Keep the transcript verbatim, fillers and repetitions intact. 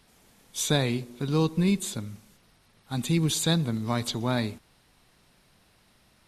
Say, the Lord needs them, and he will send them right away.